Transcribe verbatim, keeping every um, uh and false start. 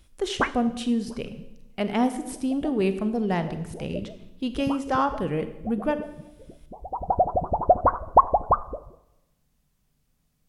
the ship on Tuesday, and as it steamed away from the landing stage, he gazed after it regretfully.